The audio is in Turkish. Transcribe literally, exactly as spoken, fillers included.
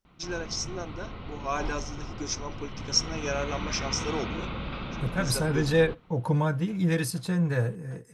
açısından da bu halihazırdaki göçmen politikasından yararlanma şansları oluyor. E tabii sadece okuma değil, ilerisi için de